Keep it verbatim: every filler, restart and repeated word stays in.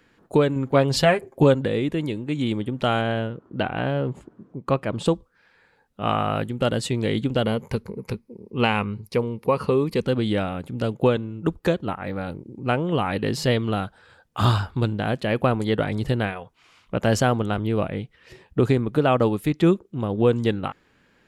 quên quan sát, quên để ý tới những cái gì mà chúng ta đã có cảm xúc, à, chúng ta đã suy nghĩ, chúng ta đã thực thực làm trong quá khứ cho tới bây giờ. Chúng ta quên đúc kết lại và lắng lại để xem là à, mình đã trải qua một giai đoạn như thế nào và tại sao mình làm như vậy. Đôi khi mình cứ lao đầu về phía trước mà quên nhìn lại.